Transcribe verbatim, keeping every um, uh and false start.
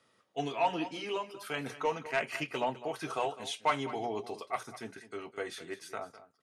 Onder andere Ierland, het Verenigd Koninkrijk, Griekenland, Portugal en Spanje behoren tot de achtentwintig Europese lidstaten.